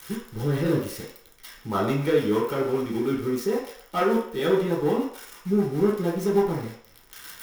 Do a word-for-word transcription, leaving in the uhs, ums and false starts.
ভয়হে লাগিছে মালিংগাই ইয়ৰ্কাৰ বল দিবলৈ ধৰিছে আৰু তেওঁ দিয়া বল মোৰ মূৰত লাগি যাব পাৰে